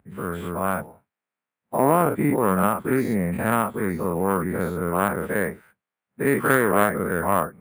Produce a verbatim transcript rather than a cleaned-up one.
for survival. A lot of people are not breathing and cannot breathe before because of their lack of faith. They pray right with their heart.